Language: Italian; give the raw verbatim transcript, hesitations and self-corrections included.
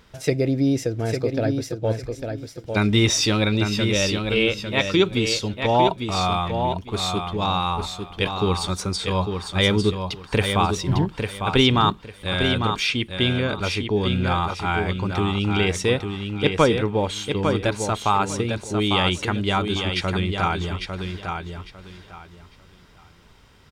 Grazie a Gary Vee, se mai ascolterai questo podcast. Grandissimo, grandissimo, grandissimo, grandissimo. E, ecco, io ho visto un po' uh, questo tuo percorso, nel senso hai avuto tre fasi, no? La prima eh, dropshipping, la seconda eh, contenuti in inglese e poi hai proposto una terza fase in cui hai cambiato e switchato in Italia.